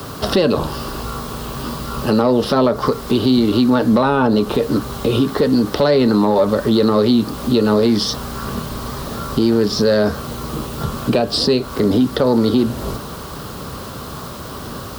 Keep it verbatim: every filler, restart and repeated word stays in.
fiddle. An old fella, he he went blind. He couldn't he couldn't play anymore. You know he you know he's he was uh, got sick, and he told me he'd